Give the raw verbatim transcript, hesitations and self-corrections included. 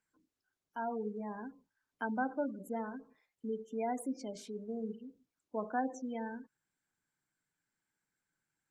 au ya, ambapo za ni kiasi cha shilingi wakati ya